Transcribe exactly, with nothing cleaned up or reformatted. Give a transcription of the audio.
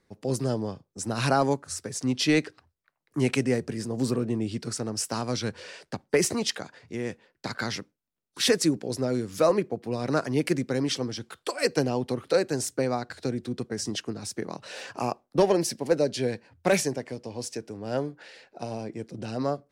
poznám z nahrávok, z pesničiek, niekedy aj pri znovuzrodených hitoch sa nám stáva, že tá pesnička je taká, že všetci ju poznajú, je veľmi populárna a niekedy premýšľame, že kto je ten autor, kto je ten spevák, ktorý túto pesničku naspieval. A dovolím si povedať, že presne takéhoto hostia tu mám. Je to dáma,